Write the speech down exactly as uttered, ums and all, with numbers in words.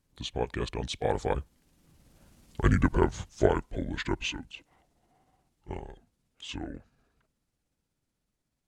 this podcast on Spotify. I need to have five published episodes. Uh, so,